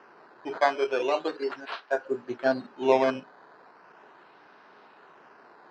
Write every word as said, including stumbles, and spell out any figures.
who founded a lumber business that would become Loewen